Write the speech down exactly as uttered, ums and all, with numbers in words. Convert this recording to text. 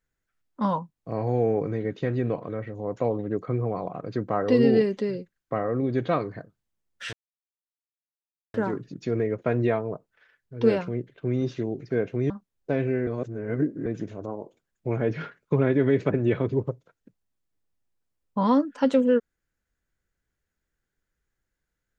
哦，然后那个天气暖的时候，道路就坑坑洼洼的，就柏油对对路，对对，柏油路就胀开了，是啊，就就就那个翻浆了，然后就对呀，得重新重新修，就得重新。但是然后那几条道，后来就后来就没翻浆过。哦，它就是